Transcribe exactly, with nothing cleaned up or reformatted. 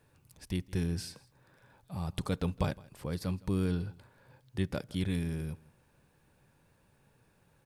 status, uh, tukar tempat. For example, dia tak kira